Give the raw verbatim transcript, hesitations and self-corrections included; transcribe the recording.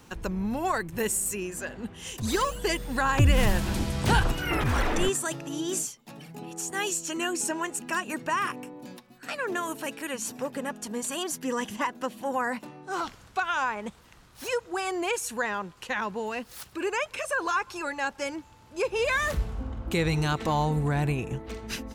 at the morgue this season. You'll fit right in. Huh. Days like these, it's nice to know someone's got your back. I don't know if I could have spoken up to Miss Amesby like that before. Oh, fine. You win this round, cowboy. But it ain't 'cause I like you or nothing. You hear? Giving up already.